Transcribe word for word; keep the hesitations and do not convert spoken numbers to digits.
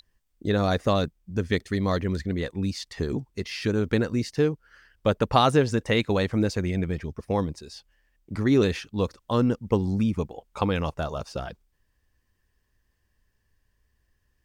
You know, I thought the victory margin was going to be at least two. It should have been at least two. But the positives that take away from this are the individual performances. Grealish looked unbelievable coming in off that left side.